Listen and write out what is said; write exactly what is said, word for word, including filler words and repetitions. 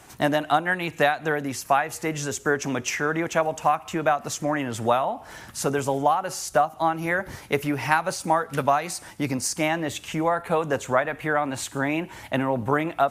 And then underneath that, there are these five stages of spiritual maturity, which I will talk to you about this morning as well. So there's a lot of stuff on here. If you have a smart device, you can scan this Q R code that's right up here on the screen, and it will bring up